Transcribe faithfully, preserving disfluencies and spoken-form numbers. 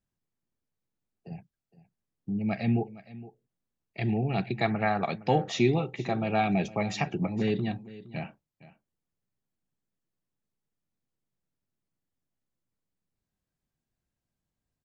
Nhưng mà em muốn em muốn là cái camera loại tốt xíu á, cái camera mà quan sát được ban đêm nha. Dạ.